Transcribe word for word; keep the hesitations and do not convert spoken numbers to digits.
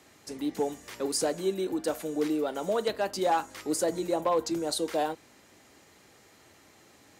ndipo usajili utafunguliwa. Na moja kati ya usajili ambao timu ya soka ya